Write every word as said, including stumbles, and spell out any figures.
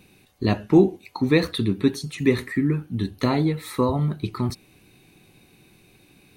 La peau est couverte de petits tubercules de taille, forme et quantité.